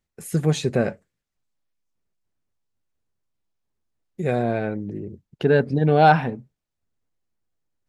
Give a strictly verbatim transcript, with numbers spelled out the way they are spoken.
الصيف والشتاء. يعني كده اتنين واحد.